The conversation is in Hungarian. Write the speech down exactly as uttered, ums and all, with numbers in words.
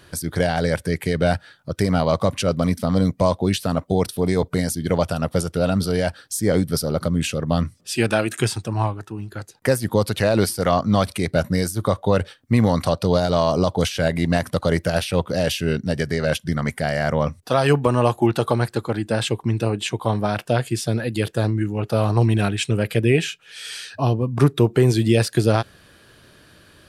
pénzük reál értékébe a témával kapcsolatban. Itt van velünk Palkó István, a Portfolio pénzügy rovatának vezető elemzője. Szia, üdvözöllek a műsorban. Szia, Dávid, köszöntöm a hallgatóinkat. Kezdjük ott, hogyha először a nagy képet nézzük, akkor mi mondható el a lakossági megtakarítások első negyedéves dinamikájáról? Talán jobban alakultak a megtakarítások, mint ahogy sokan várták, hiszen egyértelmű volt a nominális növekedés. A bruttó pénzügyi eszköz